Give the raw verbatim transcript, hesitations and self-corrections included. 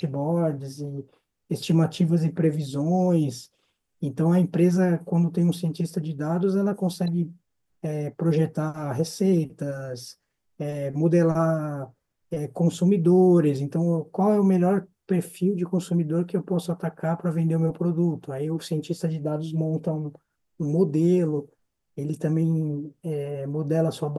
dashboards e estimativas e previsões. Então, a empresa, quando tem um cientista de dados, ela consegue é, projetar receitas, é, modelar é, consumidores. Então, qual é o melhor perfil de consumidor que eu posso atacar para vender o meu produto? Aí o cientista de dados monta um, um modelo, ele também é, modela a sua